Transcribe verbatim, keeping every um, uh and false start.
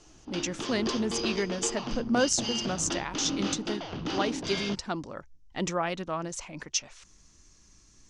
Major Flint, in his eagerness, had put most of his mustache into the life-giving tumbler and dried it on his handkerchief.